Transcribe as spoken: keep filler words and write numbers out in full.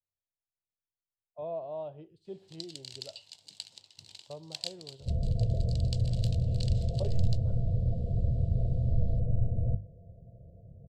اه اه هي... سيلف هيلينج بقى. طب ما حلو ده. طيب